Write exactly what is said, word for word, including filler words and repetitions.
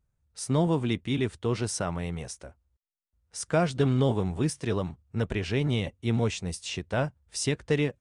снова влепили в то же самое место. С каждым новым выстрелом напряжение и мощность щита в секторе